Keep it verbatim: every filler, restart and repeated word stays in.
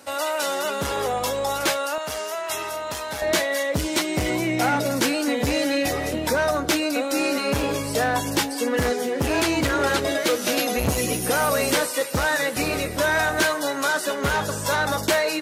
Akong binibini, ikaw ang pinipili. Sa simulat yun ang aking pag-ibig. Ikaw ay nasa panaginip, parang ang umasang makasama kay